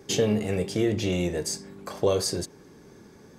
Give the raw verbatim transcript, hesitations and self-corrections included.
In the key of G that's closest